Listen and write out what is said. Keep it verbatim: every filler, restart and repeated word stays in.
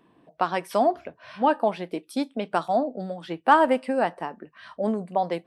Par exemple, moi quand j'étais petite, mes parents, on mangeait pas avec eux à table. On nous demandait